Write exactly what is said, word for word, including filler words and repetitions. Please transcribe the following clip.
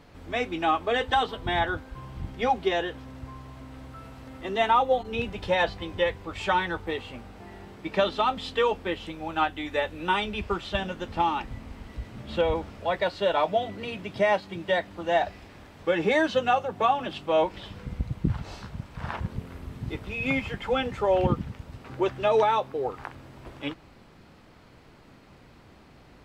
Maybe not, but it doesn't matter. You'll get it. And then I won't need the casting deck for shiner fishing, because I'm still fishing when I do that ninety percent of the time. So, like I said, I won't need the casting deck for that. But here's another bonus, folks. If you use your twin troller with no outboard,